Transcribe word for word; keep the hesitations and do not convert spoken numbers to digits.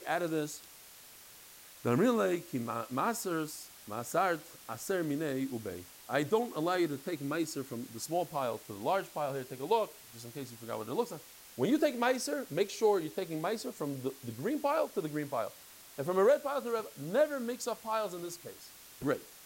out of this. I don't allow you to take meiser from the small pile to the large pile here. Take a look, just in case you forgot what it looks like. When you take meiser, make sure you're taking meiser from the, the green pile to the green pile. And from a red pile to red, never mix up piles in this case. Great.